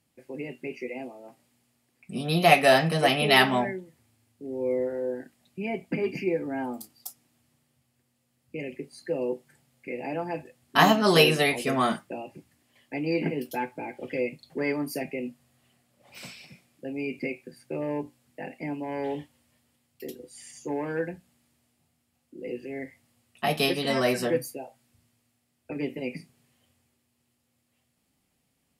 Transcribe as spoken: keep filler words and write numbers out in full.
Well, he had Patriot ammo, though. You need that gun, because I need ammo. Or... He had Patriot rounds. He had a good scope. Okay, I don't have... I have a laser if you want. Stuff. I need his backpack. Okay, wait one second. Let me take the scope, that ammo. There's a sword. Laser. I gave you the laser. Good stuff. Okay, thanks.